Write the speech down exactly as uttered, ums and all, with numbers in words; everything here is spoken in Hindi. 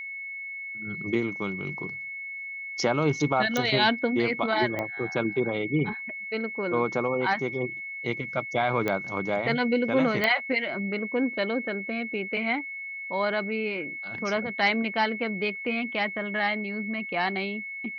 हम्म, बिल्कुल बिल्कुल। चलो इसी बात चलो से फिर यार ये तुमने इस बा- ये बार बात तो चलती रहेगी। अ, बिल्कुल। तो चलो एक आज एक एक, एक, एक कप चाय हो जा हो जाए। चलो बिल्कुल चले हो फिर। जाए फिर, बिल्कुल चलो चलते हैं पीते हैं। और अभी थोड़ा अच्छा। सा टाइम निकाल के अब देखते हैं क्या चल रहा है न्यूज में क्या नहीं।